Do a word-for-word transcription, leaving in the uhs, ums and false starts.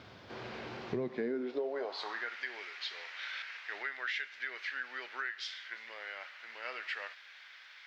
But okay, there's no wheels, so we got to deal with it. So got way more shit to deal with three-wheeled rigs in my uh, in my other truck.